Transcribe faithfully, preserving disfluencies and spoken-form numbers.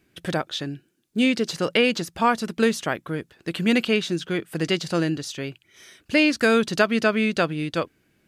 Production. New Digital Age is part of the Blue Stripe Group, the communications group for the digital industry. Please go to w w w dot